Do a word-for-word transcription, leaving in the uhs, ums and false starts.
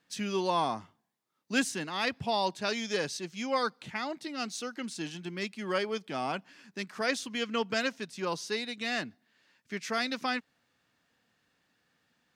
to the law. Listen, I, Paul, tell you this. If you are counting on circumcision to make you right with God, then Christ will be of no benefit to you. I'll say it again. If you're trying to find